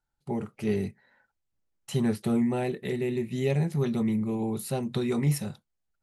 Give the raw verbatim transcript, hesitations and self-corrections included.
porque si no estoy mal, él el viernes o el domingo santo dio misa.